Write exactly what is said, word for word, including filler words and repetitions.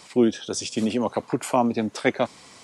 früht, dass ich die nicht immer kaputt fahre mit dem Trecker.